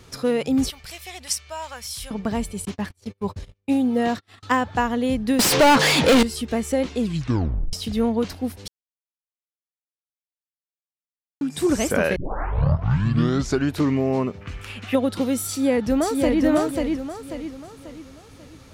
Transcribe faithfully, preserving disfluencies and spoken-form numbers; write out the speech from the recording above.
Notre émission préférée de sport sur Brest et c'est parti pour une heure à parler de sport et je suis pas seule évidemment. Au studio on retrouve tout le reste Ça... en fait. Mmh, salut tout le monde. Puis on retrouve aussi euh, demain. Salut, salut demain, demain, salut demain, salut demain.